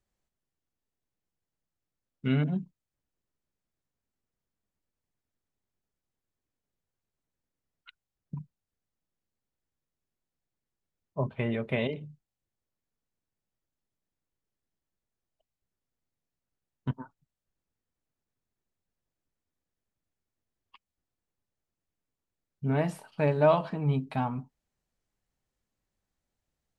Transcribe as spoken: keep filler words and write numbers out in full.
Mm, ok, ok. Ujú. No es reloj ni cam.